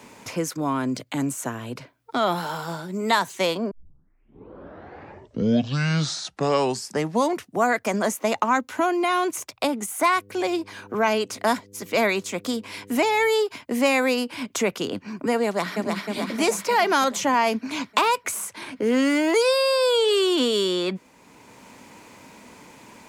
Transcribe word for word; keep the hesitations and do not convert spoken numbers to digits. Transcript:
his wand and sighed. Oh, nothing. All these spells, they won't work unless they are pronounced exactly right. Uh, it's very tricky. Very, very tricky. This time I'll try X lead.